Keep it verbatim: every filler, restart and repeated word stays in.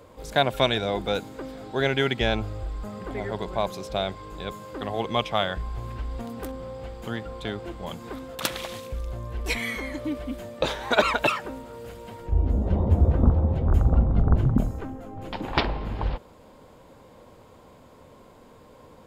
It's kind of funny though, but we're gonna do it again. I hope it pops this time. Yep, we're gonna hold it much higher. Three, two, one.